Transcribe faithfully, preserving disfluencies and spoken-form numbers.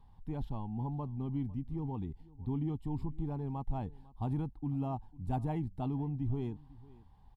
তেয়াশা মোহাম্মদ নবীর দ্বিতীয় বলে দলীয় চৌষট্টি রানের মাথায় হযরত উল্লাহ জাজাইর তালুবন্দী হয়ে